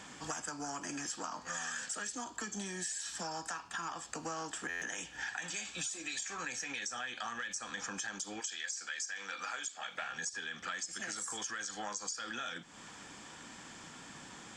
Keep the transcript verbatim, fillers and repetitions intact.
weather warning as well. Right. So it's not good news for that part of the world, really. And yet, you see, the extraordinary thing is, I, I read something from Thames Water yesterday saying that the hosepipe ban is still in place because, yes. of course, reservoirs are so low.